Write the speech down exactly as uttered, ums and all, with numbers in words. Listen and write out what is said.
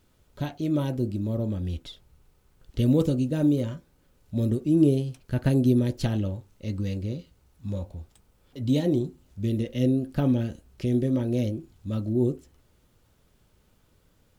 Ka imadho gimoro mamit, tem wuotho gi ngamia mondo ing'e kaka ngima chalo e gwenge moko. Diani bende en kama kembe mang'eny mag wuoth